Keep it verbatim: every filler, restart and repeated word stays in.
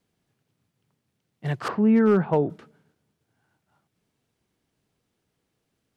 and a clearer hope.